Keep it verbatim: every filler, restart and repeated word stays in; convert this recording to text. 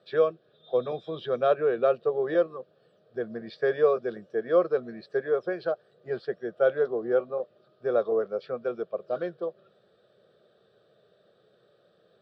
con un funcionario del alto gobierno, del Ministerio del Interior, del Ministerio de Defensa y el secretario de Gobierno de la Gobernación del departamento.